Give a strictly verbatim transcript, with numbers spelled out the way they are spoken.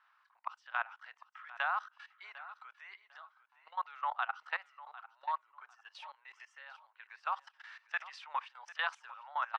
qu'on partirait à la retraite plus tard, et de l'autre côté, eh bien, moins de gens à la retraite, donc moins de cotisations nécessaires en quelque sorte. Cette question financière, c'est vraiment la